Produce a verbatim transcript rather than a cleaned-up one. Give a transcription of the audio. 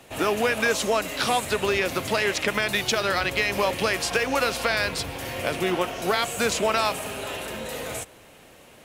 They'll win this one comfortably as the players commend each other on a game well played. Stay with us, fans, as we wrap this one up.